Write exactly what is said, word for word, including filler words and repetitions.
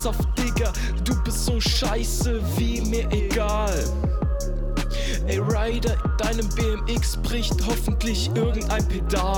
auf, Digga, du bist so scheiße wie mir egal. Ey Rider, deinem B M X bricht hoffentlich irgendein Pedal.